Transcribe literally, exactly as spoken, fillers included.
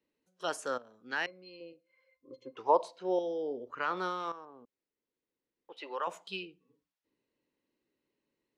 Това са наеми, счетоводство, охрана, осигуровки.